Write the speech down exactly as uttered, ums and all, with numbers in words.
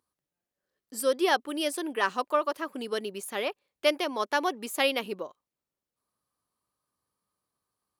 যদি আপুনি এজন গ্ৰাহকৰ কথা শুনিব নিবিচাৰে তেন্তে মতামত বিচাৰি নাহিব